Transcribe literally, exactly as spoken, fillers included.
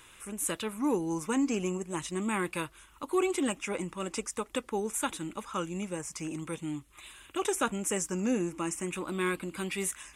different set of rules when dealing with Latin America, according to lecturer in politics Doctor Paul Sutton of Hull University in Britain. Doctor Sutton says the move by Central American countries